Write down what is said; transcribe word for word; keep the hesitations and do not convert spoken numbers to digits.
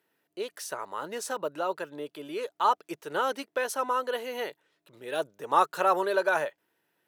एक सामान्य सा बदलाव करने के लिए आप इतना अधिक पैसा माँग रहे हैं कि मेरा दिमाग खराब होने लगा है।